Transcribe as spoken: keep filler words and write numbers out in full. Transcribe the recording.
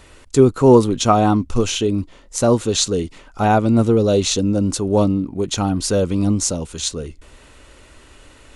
to a cause which I am pushing selfishly, I have another relation than to one which I am serving unselfishly.